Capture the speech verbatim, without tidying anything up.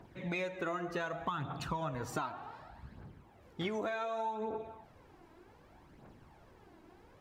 બે ત્રણ ચાર પાંચ છ અને સાત. You have